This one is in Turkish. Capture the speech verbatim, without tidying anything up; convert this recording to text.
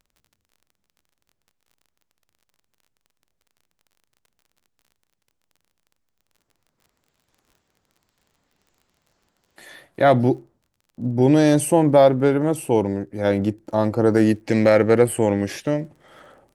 Ya bu bunu en son berberime sormuş. Yani git Ankara'da gittim berbere sormuştum.